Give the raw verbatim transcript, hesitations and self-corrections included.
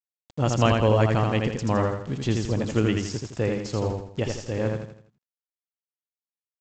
That's my call. I can't make it tomorrow, which is when it's released today. So yes, they have it.